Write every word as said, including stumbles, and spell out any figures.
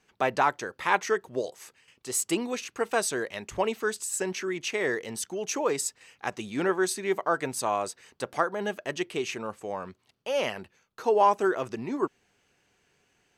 by Doctor Patrick Wolf, Distinguished Professor and twenty-first Century Chair in School Choice at the University of Arkansas's Department of Education Reform, and co-author of the new